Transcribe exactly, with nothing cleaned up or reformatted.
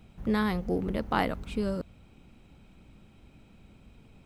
หน้าอย่างกูไม่ได้ไปหรอกเชื่อ